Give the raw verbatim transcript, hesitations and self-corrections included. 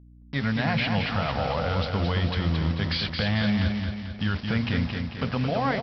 international travel as the way to expand your thinking. But the more I